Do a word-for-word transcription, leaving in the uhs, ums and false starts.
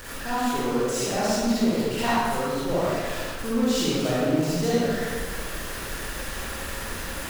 Afterwards, he asked me to make a cap for his boy, for which he invited me to dinner.